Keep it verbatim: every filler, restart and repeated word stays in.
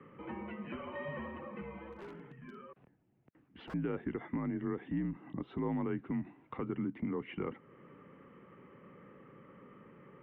Bismillahirrahmanirrahim. Assalomu alaykum, qadrli tinglovchilar.